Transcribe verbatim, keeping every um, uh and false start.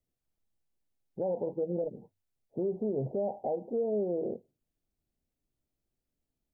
Claro, porque mira, sí, sí, o sea, hay que,